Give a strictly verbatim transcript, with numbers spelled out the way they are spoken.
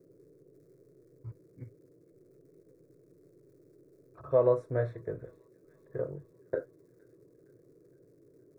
خلاص ماشي كده. يلا.